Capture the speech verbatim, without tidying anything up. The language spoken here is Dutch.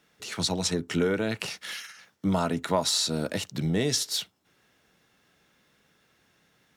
Het was alles heel kleurrijk. Maar ik was uh, echt de meest